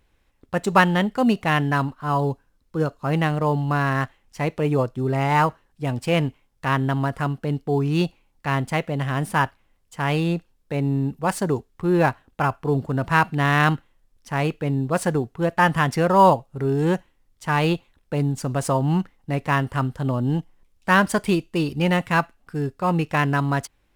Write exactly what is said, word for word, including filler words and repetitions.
ปัจจุบันนั้นก็มีการนำเอาเปลือกหอยนางรมมาใช้ประโยชน์อยู่แล้วอย่างเช่นการนำมาทำเป็นปุ๋ยการใช้เป็นอาหารสัตว์ใช้เป็นวัสดุเพื่อปรับปรุงคุณภาพน้ำใช้เป็นวัสดุเพื่อต้านทานเชื้อโรคหรือใช้เป็นส่วนผสมในการทำถนนตามสถิตินี่นะครับคือก็มีการนำมา